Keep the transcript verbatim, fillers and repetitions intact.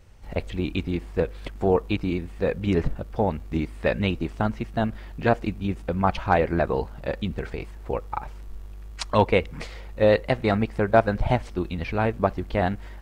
Actually, it is uh, for it is uh, built upon this uh, native Sun system, just it gives a much higher level uh, interface for us. Okay, uh, S V N Mixer doesn't have to initialize, but you can